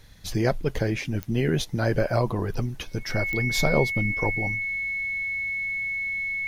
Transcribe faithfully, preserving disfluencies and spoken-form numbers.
is the application of nearest neighbor algorithm to the traveling salesman problem.